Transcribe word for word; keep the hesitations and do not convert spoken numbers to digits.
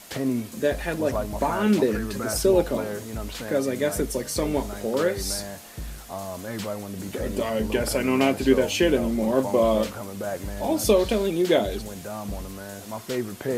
Penny that had like, like bonded to the silicone, player, you know what I'm saying? Because I guess like, it's like somewhat porous. Grade, Um, everybody wanted to be Penny. I guess I know not to do that shit anymore, but coming back, man. Also telling you guys. Went dumb on him, man. My favorite pick.